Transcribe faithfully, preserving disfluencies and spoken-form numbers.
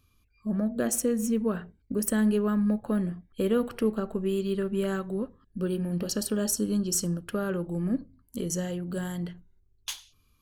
Omugga Ssezzibwa gusangibwa mu Mukono era okutuuka ku biyiriro byagwo buli muntu asasula siringisi mutwalo gumu eza Uganda.